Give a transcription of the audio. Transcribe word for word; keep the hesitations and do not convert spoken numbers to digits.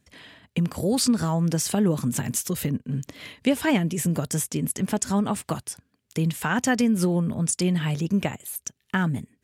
im großen Raum des Verlorenseins zu finden. Wir feiern diesen Gottesdienst im Vertrauen auf Gott, den Vater, den Sohn und den Heiligen Geist. Amen.